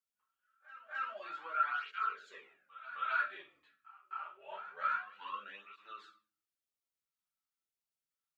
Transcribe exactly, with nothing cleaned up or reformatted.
That was what I should have said, but I didn't. I walked right plumb into the